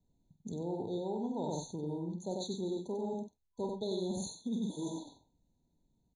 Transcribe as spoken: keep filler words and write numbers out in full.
Eu, eu não gosto. Eu desativei, tô, tô bem assim.